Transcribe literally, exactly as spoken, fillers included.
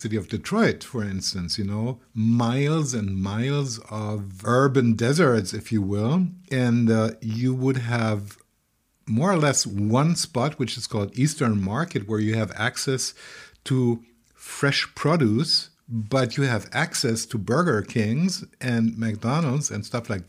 city of Detroit, for instance, you know, miles and miles of urban deserts, if you will, and uh, you would have more or less one spot, which is called Eastern Market, where you have access to fresh produce, but you have access to Burger Kings and McDonald's and stuff like